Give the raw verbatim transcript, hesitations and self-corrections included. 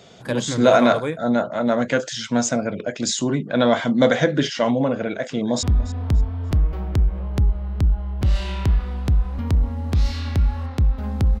بص، اكلاتنا لا انا العربيه. انا انا ما اكلتش مثلا غير الاكل السوري. انا ما بحب- ما بحبش عموما غير الاكل المصري.